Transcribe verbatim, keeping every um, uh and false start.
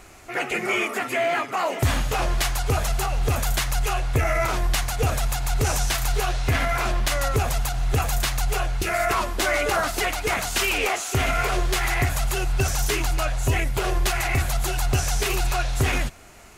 Make it need to jam, go, go, go, go, go, go, girl, go, go, go, girl, go, go, go, girl. Stop bring her, shake that shit, shake your ass to the beat, shake your ass to the beat, shake.